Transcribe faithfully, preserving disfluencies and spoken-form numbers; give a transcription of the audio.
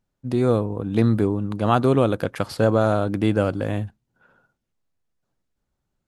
دي والليمبي والجماعة دول، ولا كانت شخصية بقى جديدة ولا ايه؟